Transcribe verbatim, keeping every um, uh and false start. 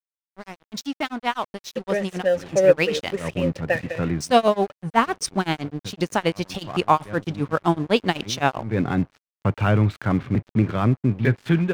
Right, and she found out that she The wasn't breath even up smells for horribly of consideration. whiskey and tobacco. So that's when she decided to take the offer to do her own late night show. Haben wir in einen Verteilungskampf mit Migranten. Der Zünder